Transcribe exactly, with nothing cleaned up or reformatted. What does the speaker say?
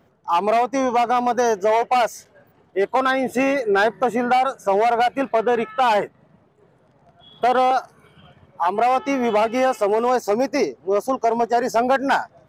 अमरावती विभागामध्ये जवळपास एकोणऐंशी नायब तहसीलदार संवर्गातील पद रिक्त आहेत। तर अमरावती विभागीय समन्वय समिती महसूल कर्मचारी संघटना